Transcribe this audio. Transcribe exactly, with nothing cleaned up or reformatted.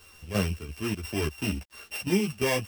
length and three to four feet. Smooth dog